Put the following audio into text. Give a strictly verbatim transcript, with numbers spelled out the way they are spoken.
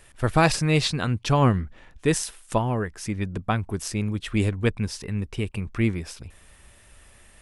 For fascination and charm, this far exceeded the banquet scene which we had witnessed in The Taking previously.